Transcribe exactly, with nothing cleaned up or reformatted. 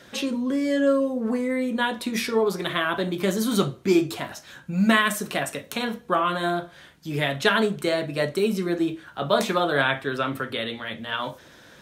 Actually a little weary, not too sure what was going to happen because this was a big cast, massive cast. You got Kenneth Branagh, you had Johnny Depp, you got Daisy Ridley, a bunch of other actors I'm forgetting right now.